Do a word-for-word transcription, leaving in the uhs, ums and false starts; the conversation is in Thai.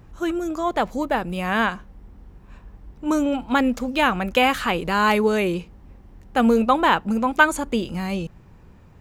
เฮ้ยมึงก็แต่พูดแบบเนี้ยมึงมันทุกอย่างมันแก้ไขได้เว้ยแต่มึงต้องแบบมึงต้องตั้งสติไง